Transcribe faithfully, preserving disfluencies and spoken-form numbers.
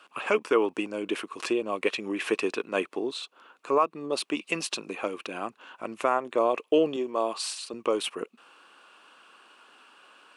I hope there will be no difficulty in our getting refitted at Naples. Culloden must be instantly hove down, and Vanguard all new masts and bowsprit.